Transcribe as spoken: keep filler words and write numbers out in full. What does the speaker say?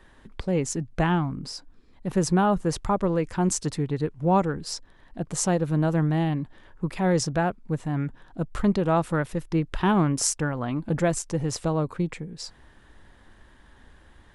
place, it bounds. If his mouth is properly constituted, it waters at the sight of another man who carries about with him a printed offer of fifty pounds sterling addressed to his fellow creatures.